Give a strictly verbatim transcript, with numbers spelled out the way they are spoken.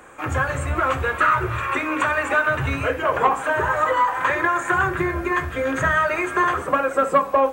Charlie's around the top, King Charlie's gonna keep. Hey, yo, ain't no sound can get King Charlie's stop. Somebody says something about